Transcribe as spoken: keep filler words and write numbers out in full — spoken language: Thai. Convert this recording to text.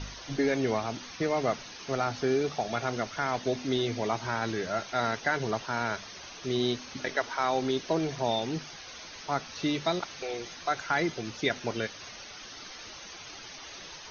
เดือนอยู่ครับที่ว่าแบบเวลาซื้อของมาทำกับข้าวปุ๊บมีโหระพาเหลืออ่าก้านโหระพามีใบกะเพรามีต้นหอมผักชีฝรั่งตะไคร้ผมเสียบหมดเลย